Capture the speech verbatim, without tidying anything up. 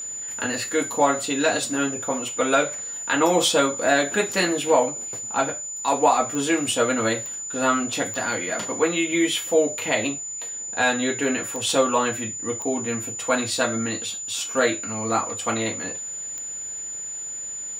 and it's good quality, let us know in the comments below. And also, a uh, good thing as well, I've, I, well, I presume so anyway, because I haven't checked it out yet, but when you use four K, and you're doing it for so long, if you're recording for twenty-seven minutes straight and all that, or twenty-eight minutes,